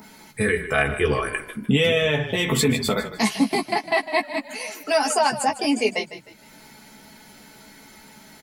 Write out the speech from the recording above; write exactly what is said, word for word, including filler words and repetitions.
erittäin iloinen. Jee, yeah. Ei kun Sini, sori. No saat säkin siitä.